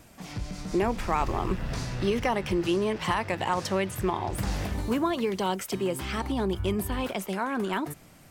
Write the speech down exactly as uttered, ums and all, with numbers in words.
No problem. You've got a convenient pack of Altoid Smalls. We want your dogs to be as happy on the inside as they are on the outside.